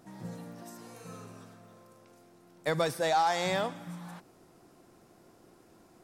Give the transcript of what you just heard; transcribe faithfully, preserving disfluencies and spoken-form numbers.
Everybody say, I am